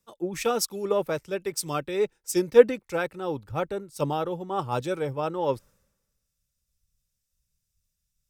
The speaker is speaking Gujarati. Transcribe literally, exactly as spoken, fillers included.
ઉષા સ્કૂલ ઓફ એથ્લેટિક્સ માટે સિન્થેન્ટિક ટ્રેકના ઉદ્ઘાટન સમારોહમાં હાજર રહેવાનો અવસર